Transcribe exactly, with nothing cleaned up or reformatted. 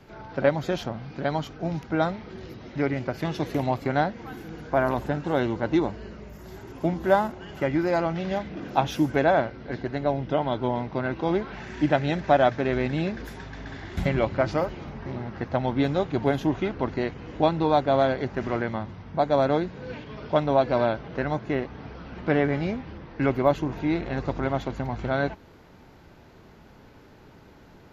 Traemos eso, traemos un plan de orientación socioemocional para los centros educativos. Un plan que ayude a los niños a superar el que tenga un trauma con, con el COVID y también para prevenir en los casos que estamos viendo que pueden surgir, porque ¿cuándo va a acabar este problema? ¿Va a acabar hoy? ¿Cuándo va a acabar? Tenemos que prevenir lo que va a surgir en estos problemas socioemocionales.